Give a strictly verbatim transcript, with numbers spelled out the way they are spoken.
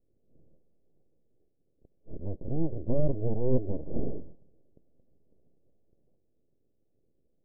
Вокруг Барби Робертс.